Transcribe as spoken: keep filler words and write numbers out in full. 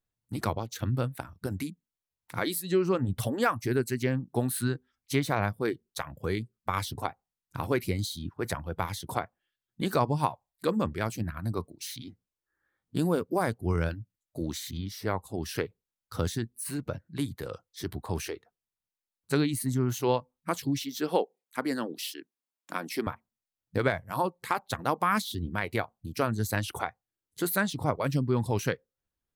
你搞不好成本反而更低啊。意思就是说，你同样觉得这间公司接下来会涨回八十块啊，会填息会涨回八十块，你搞不好根本不要去拿那个股息，因为外国人股息是要扣税，可是资本利得是不扣税的。这个意思就是说，它除息之后它变成五十啊，你去买，对不对？然后它涨到八十你卖掉，你赚了这三十块，这三十块完全不用扣税。